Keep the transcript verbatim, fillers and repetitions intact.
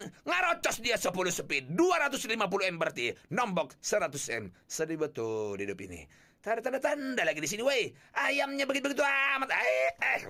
Ngarocos dia sepuluh speed, dua ratus lima puluh M berarti nombok seratus M. Sedih betul hidup ini. Tak ada tanda-tanda lagi di sini, woi. Ayamnya begitu-begitu amat. Eh, eh.